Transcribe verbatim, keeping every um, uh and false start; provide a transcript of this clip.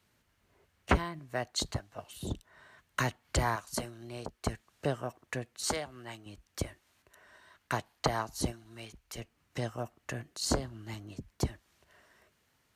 Canned vegetables qattaarsunniittut peqortut siernangittun qattaarsunmiittut peqortut siernangittun